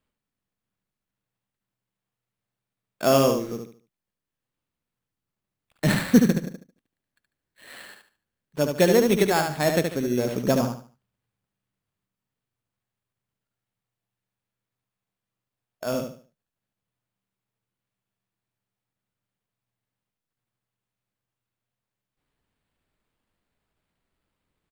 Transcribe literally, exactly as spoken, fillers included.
اه بالظبط. طب كلمني كده عن حياتك في ال- في الجامعة. اه.